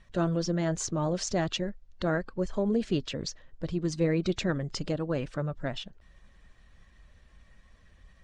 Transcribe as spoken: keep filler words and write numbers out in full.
Don was a man small of stature, dark, with homely features, but he was very determined to get away from oppression.